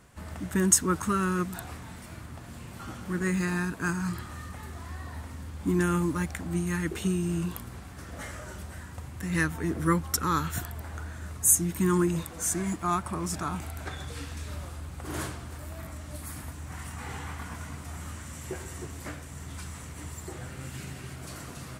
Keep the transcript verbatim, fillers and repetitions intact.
Been to a club where they had, uh, you know, like V I P. They have it roped off, so you can only see it all closed off.